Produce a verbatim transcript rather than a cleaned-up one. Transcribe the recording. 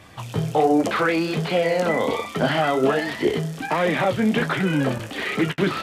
Oh, pray tell, how was it? I haven't a clue. It was